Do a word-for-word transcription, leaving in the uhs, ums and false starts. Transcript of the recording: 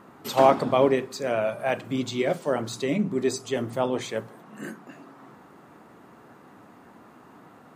talk about it uh, at B G F, where I'm staying, Buddhist Gem Fellowship.